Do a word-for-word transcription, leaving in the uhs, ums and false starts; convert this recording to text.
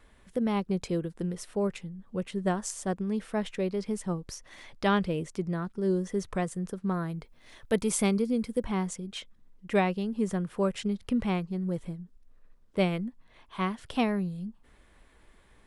The magnitude of the misfortune, which thus suddenly frustrated his hopes, Dantes did not lose his presence of mind, but descended into the passage, dragging his unfortunate companion with him. Then, half carrying,